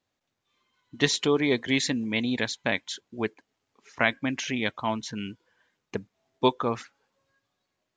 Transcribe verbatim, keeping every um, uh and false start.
This story agrees in many respects with fragmentary accounts in the Book of